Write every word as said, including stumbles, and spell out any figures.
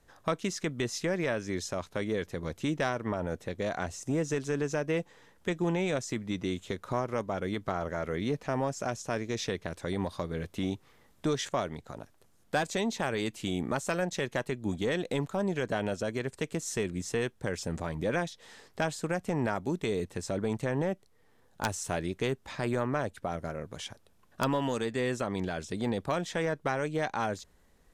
حاکی است که بسیاری از زیرساخت‌های ارتباطی در مناطق اصلی زلزله زده به گونه‌ای آسیب دیده‌ای که کار را برای برقراری تماس از طریق شرکت‌های مخابراتی دشوار می‌کند. در چنین شرایطی مثلا شرکت گوگل امکانی را در نظر گرفته که سرویس پرسن فایندرش در صورت نبود اتصال به اینترنت از طریق پیامک برقرار باشد. اما مورد زمین لرزه نپال شاید برای ارج